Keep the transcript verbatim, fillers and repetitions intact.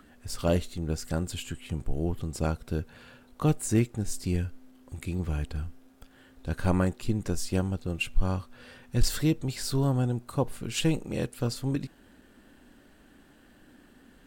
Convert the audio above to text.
Es reichte ihm das ganze Stückchen Brot und sagte, »Gott segne es dir«, und ging weiter. Da kam ein Kind, das jammerte und sprach, »Es friert mich so an meinem Kopf, schenk mir etwas, womit ich